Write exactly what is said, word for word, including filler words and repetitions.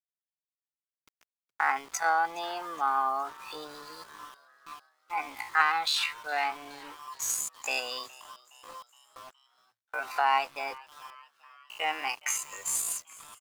Anthony Murphy, and Ashwin State provided remixes.